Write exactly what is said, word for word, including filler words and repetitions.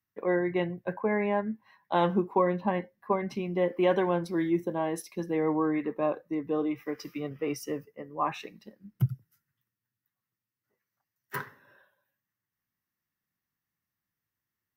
Oregon Aquarium, um, who quarantined quarantined it. The other ones were euthanized because they were worried about the ability for it to be invasive in Washington.